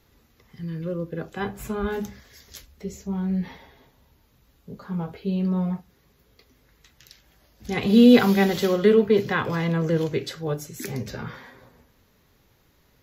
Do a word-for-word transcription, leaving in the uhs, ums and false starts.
And a little bit up that side. This one will come up here more. Now here I'm going to do a little bit that way and a little bit towards the centre.